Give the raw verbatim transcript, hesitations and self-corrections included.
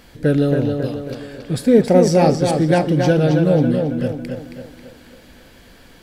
per l'Europa. Lo stile trasalto è spiegato già dal nome, perché